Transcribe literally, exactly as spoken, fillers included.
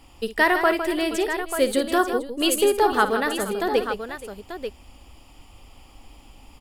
ସ୍ୱୀକାର କରିଥିଲେ ଯେ ସେ ଯୁଦ୍ଧକୁ ମିଶ୍ରିତ ଭାବନା ସହିତ ଦେଖେ।